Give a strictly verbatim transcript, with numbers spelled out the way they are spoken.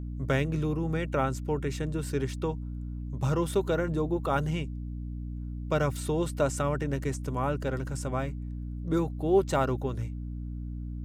बेंगलुरु में ट्रांसपोर्टेशन जो सिरिशितो भरोसो करण जोॻो कान्हे, पर अफ़सोसु त असां वटि इन खे इस्तेमालु करण खां सवाइ ॿियो को चारो कोन्हे।